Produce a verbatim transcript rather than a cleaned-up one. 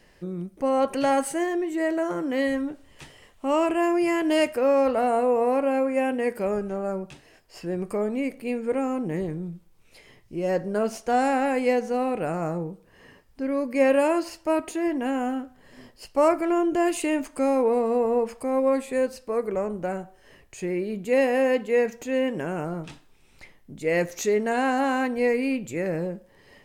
Pod lasem zielonym orał Janek olał, orał Janek olał swym konikiem wronym. Jedno staje zorał, drugie rozpoczyna, spogląda się w koło, w koło się spogląda, czy idzie dziewczyna. Dziewczyna nie idzie,